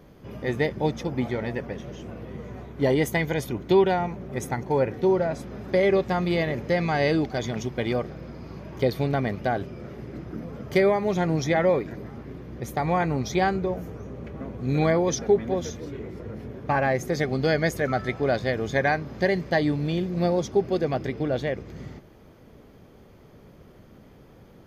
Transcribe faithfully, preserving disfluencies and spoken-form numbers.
es de ocho billones de pesos. Y ahí está infraestructura, están coberturas, pero también el tema de educación superior, que es fundamental. ¿Qué vamos a anunciar hoy? Estamos anunciando nuevos cupos para este segundo semestre de matrícula cero. Serán treinta y un mil nuevos cupos de matrícula cero.